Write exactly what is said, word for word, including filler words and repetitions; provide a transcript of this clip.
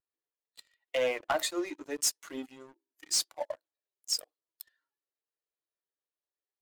And actually, let's preview this part. So